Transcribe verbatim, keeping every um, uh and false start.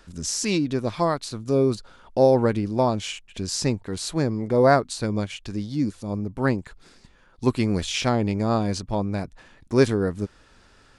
The sea to the hearts of those already launched to sink or swim go out so much to the youth on the brink, looking with shining eyes upon that glitter of the